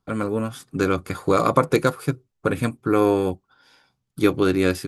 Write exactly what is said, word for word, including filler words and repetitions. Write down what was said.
darme algunos de los que he jugado. Aparte de Cuphead, por ejemplo, yo podría decir